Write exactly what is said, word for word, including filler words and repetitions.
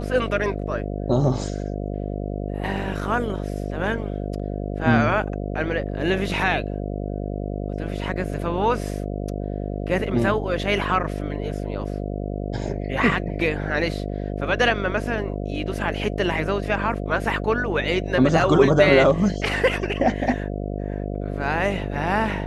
دوس انتر انت طيب. اه آه خلص تمام. فقال لي مفيش حاجه. قلت له مفيش حاجه ازاي؟ فببص كاتب مسوق شايل حرف من اسمي اصلا يا حاج معلش. فبدل لما مثلا يدوس على الحته اللي هيزود فيها حرف مسح كله وعيدنا من الاول تاني. فايه